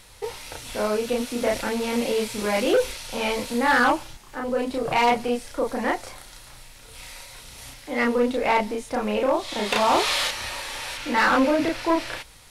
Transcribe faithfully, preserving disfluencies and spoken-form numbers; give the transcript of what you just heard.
So you can see that onion is ready, and now I'm going to add this coconut, and I'm going to add this tomato as well. Now I'm going to cook